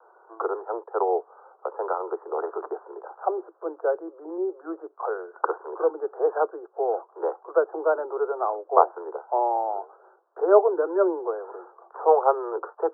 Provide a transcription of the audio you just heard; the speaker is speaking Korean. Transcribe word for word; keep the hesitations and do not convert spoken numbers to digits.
그런 형태로 생각한 것이 노래극이었습니다. 삼십 분짜리 미니 뮤지컬. 그렇습니다. 그러면 이제 대사도 있고, 네. 그러다 중간에 노래도 나오고. 맞습니다. 어, 배역은 몇 명인 거예요, 그러니까? 총 한 스텝